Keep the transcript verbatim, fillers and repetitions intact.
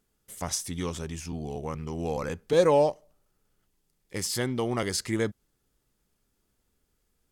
fastidiosa di suo quando vuole, però essendo una che scrive